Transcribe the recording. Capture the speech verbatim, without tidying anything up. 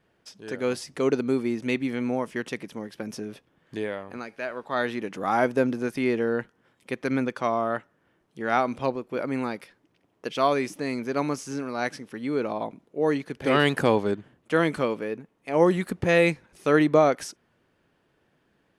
yeah. to go go to the movies, maybe even more if your ticket's more expensive. Yeah. And, like, that requires you to drive them to the theater, get them in the car. You're out in public. With, I mean, like, there's all these things. It almost isn't relaxing for you at all. Or you could pay... During COVID. During COVID. Or you could pay thirty bucks